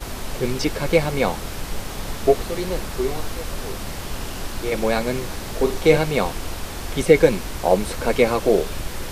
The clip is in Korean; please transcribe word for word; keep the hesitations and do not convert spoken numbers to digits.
듬직하게 하며 목소리는 조용하게 하고 얘 모양은 곧게 하며 기색은 엄숙하게 하고